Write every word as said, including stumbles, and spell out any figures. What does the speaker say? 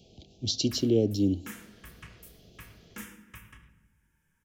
мстители один.